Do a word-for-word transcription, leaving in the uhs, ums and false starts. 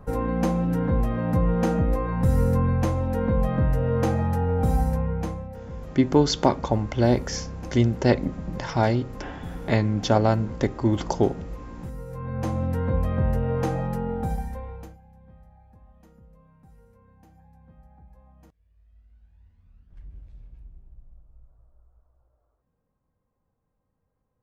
People's Park Complex, CleanTech Height and Jalan Tekukor.